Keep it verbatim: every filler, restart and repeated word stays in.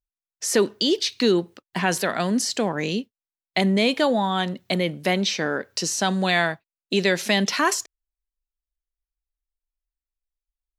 So each goop has their own story, and they go on an adventure to somewhere either fantastic